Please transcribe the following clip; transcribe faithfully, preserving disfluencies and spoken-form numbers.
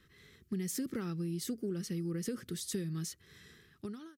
mõne sõbra või sugulase juures õhtust söömas, on alati